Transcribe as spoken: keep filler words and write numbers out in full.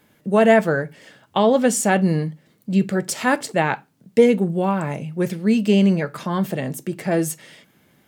whatever, all of a sudden you protect that big why with regaining your confidence because